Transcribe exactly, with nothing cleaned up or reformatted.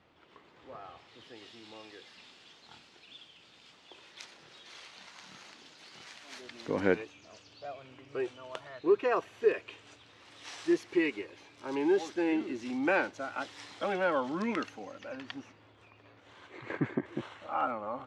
Wow, this thing is humongous. Go ahead. That one didn't even know what happened. Look how thick this pig is. I mean, this thing is immense. I, I don't even have a ruler for it. That is just, I don't know.